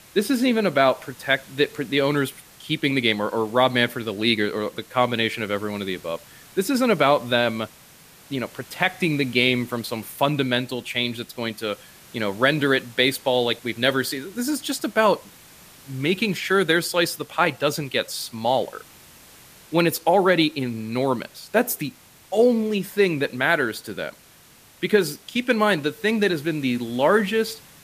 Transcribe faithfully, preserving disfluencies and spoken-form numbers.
this isn't even about protect the, the owners keeping the game or, or Rob Manfred, the league, or, or the combination of every one of the above. This isn't about them, you know, protecting the game from some fundamental change that's going to, you know, render it baseball like we've never seen. This is just about making sure their slice of the pie doesn't get smaller when it's already enormous. That's the only thing that matters to them. Because keep in mind, the thing that has been the largest